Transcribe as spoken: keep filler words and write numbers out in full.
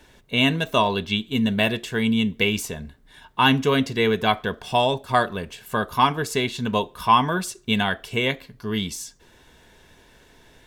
and mythology in the Mediterranean basin. I'm joined today with Doctor Paul Cartledge for a conversation about commerce in archaic Greece.